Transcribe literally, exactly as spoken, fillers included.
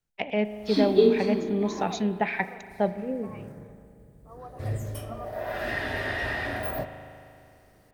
إيحاءات كده في إيه وحاجات في في النُص إيحاءات؟ عشان تضحّك، طَب ليه؟ هو ده تأثير غلط على العين.